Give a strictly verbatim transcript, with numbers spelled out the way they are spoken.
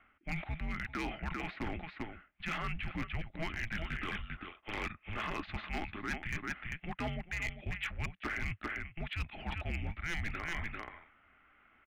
ᱩᱱᱠᱩ ᱫᱚ ᱮᱴᱟᱜ ᱦᱚᱲ ᱠᱚ ᱥᱟᱶ ᱡᱟᱦᱟᱱ ᱡᱳᱜᱟᱡᱳᱜᱽ ᱠᱚ ᱮᱸᱰᱮᱞ ᱞᱮᱫᱟ ᱟᱨ ᱱᱟᱦᱟᱜ ᱥᱚᱥᱱᱚᱜ ᱫᱟᱨᱟᱭᱛᱮ ᱢᱚᱴᱟᱢᱩᱴᱤ ᱚᱪᱷᱩᱣᱟᱹᱛ ᱛᱟᱦᱮᱱ ᱛᱟᱦᱮᱱ ᱢᱩᱪᱟᱹᱫ ᱦᱚᱲ ᱠᱚ ᱢᱩᱫᱽᱨᱮ ᱢᱮᱱᱟᱜᱼᱟ